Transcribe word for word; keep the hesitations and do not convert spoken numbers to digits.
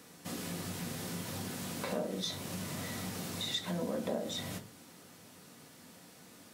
Because it's just kind of what it does.